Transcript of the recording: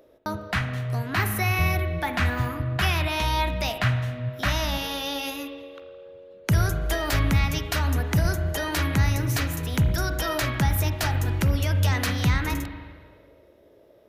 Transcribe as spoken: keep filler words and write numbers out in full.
¿Cómo hacer para no quererte? Yeah. Tú, tú, nadie como tú, tú. No hay un sustituto para ese cuerpo tuyo que a mí ama.